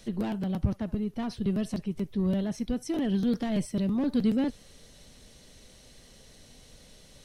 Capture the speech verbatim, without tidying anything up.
riguarda la portabilità su diverse architetture, la situazione risulta essere molto diversa